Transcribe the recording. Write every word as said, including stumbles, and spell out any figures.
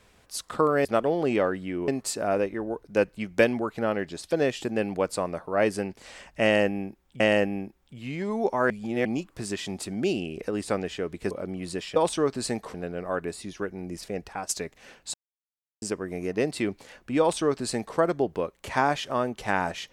It's current. Not only are you uh, that you're that you've been working on or just finished, and then what's on the horizon, and and you are in a unique position to me, at least on the show, because I'm a musician. I also wrote this in and an artist who's written these fantastic songs that we're going to get into. But you also wrote this incredible book, Cash on Cash: